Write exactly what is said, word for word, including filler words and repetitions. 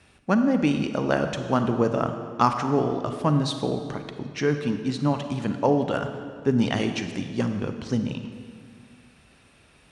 One may be allowed to wonder whether, after all, a fondness for practical joking is not even older than the age of the younger Pliny.